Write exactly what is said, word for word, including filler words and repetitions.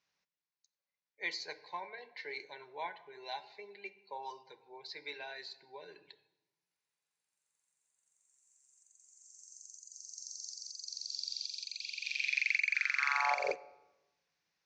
It's a commentary on what we laughingly call the civilized world.